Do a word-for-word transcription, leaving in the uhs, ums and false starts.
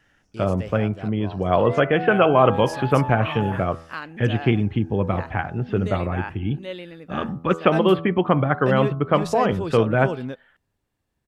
if um, they playing have for me as well. It's like I send out a lot of books because I'm passionate about and, educating uh, people about yeah, patents and about there. I P. Nearly, nearly uh, but so, some of those people come back around to become clients. So that's